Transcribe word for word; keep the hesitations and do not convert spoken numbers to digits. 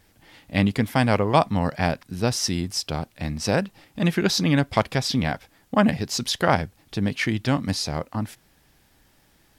And you can find out a lot more at the seeds dot n z. And if you're listening in a podcasting app, why not hit subscribe to make sure you don't miss out on